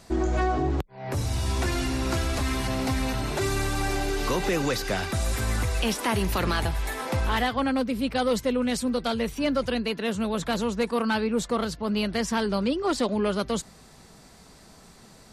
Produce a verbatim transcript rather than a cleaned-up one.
COPE Huesca. Estar informado. Aragón ha notificado este lunes un total de ciento treinta y tres nuevos casos de coronavirus correspondientes al domingo, según los datos